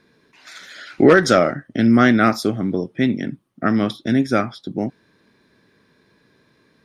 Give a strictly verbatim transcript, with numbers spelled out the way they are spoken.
Words are, in my not-so-humble opinion, our most inexhaustible